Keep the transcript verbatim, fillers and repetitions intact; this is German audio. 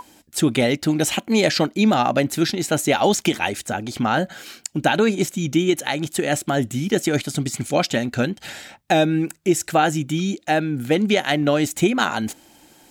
zur Geltung. Das hatten wir ja schon immer, aber inzwischen ist das sehr ausgereift, sage ich mal. Und dadurch ist die Idee jetzt eigentlich zuerst mal die, dass ihr euch das so ein bisschen vorstellen könnt, ähm, ist quasi die, ähm, wenn wir ein neues Thema anfangen,